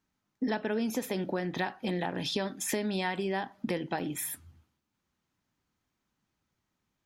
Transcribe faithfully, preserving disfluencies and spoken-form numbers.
La provincia se encuentra en la región semiárida del país.